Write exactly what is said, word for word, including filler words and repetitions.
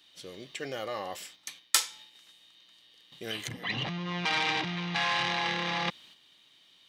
So let me turn that off. You know, you can